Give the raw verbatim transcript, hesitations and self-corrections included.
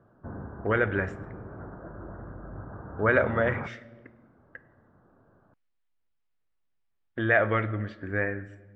ولا بلاستيك ولا قماش. لا برضو مش ازاز.